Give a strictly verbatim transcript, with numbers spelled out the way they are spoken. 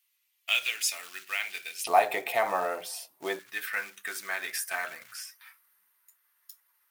Others are rebranded as Leica cameras with different cosmetic stylings.